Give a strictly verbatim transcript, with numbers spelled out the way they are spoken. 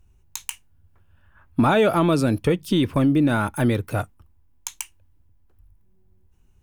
Maayo Amazon tokki fombina Amirka.